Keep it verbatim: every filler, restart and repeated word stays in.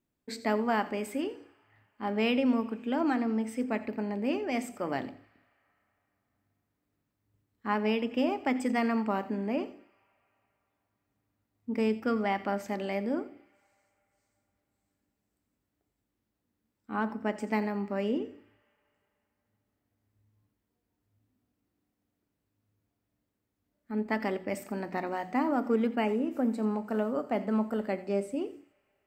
Stove ఆపేసి ఆ వేడి మూకుట్లో మనం మిక్సీ పట్టుకున్నది వేసుకోవాలి. ఆ వేడికే పచ్చిదనం పోతుంది. ఇంకా ఎక్కువ వేప అవసరం లేదు. ఆకు పచ్చిదనం పోయి అంతా కలిపేసుకున్న తర్వాత ఒక ఉల్లిపాయ కొంచెం ముక్కలు పెద్ద ముక్కలు కట్ చేసి